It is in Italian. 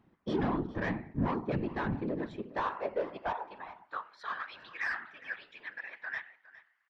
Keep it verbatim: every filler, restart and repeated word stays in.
Inoltre, molti abitanti della città e del dipartimento sono immigranti di origine bretone.